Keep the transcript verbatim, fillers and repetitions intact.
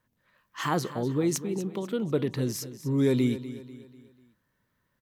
has always been important, but it has really